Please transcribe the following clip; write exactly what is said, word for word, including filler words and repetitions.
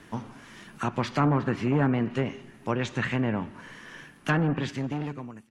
Apostamos decididamente por este género tan imprescindible como necesario.